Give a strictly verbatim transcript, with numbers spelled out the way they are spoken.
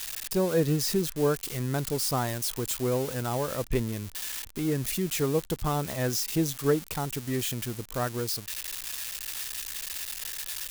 Still, it is his work in mental science which will, in our opinion, be in future looked upon as his great contribution to the progress of